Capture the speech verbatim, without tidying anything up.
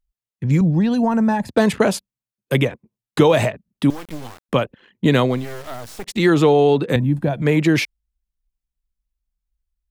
If you really want to max bench press, again, go ahead. Do what you want. But, you know, when you're uh, sixty years old and you've got major